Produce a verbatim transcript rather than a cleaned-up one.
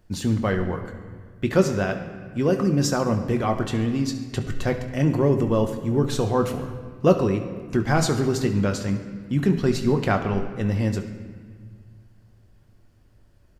consumed by your work. Because of that, you likely miss out on big opportunities to protect and grow the wealth you work so hard for. Luckily, through passive real estate investing, you can place your capital in the hands of